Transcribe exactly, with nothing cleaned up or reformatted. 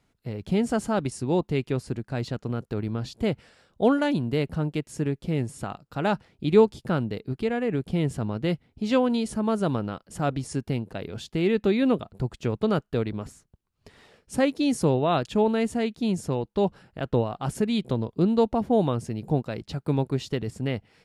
えー、検査サービスを提供する会社となっておりまして、オンラインで完結する検査から医療機関で受けられる検査まで非常に様々なサービス展開をしているというのが特徴となっております。細菌層は腸内細菌層と、あとはアスリートの運動パフォーマンスに今回着目してですね、